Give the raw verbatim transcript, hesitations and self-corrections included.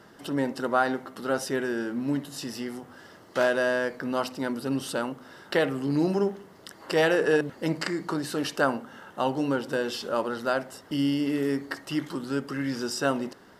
Um instrumento de trabalho que poderá ser muito decisivo para que nós tenhamos a noção, quer do número, quer em que condições estão algumas das obras de arte e que tipo de priorização de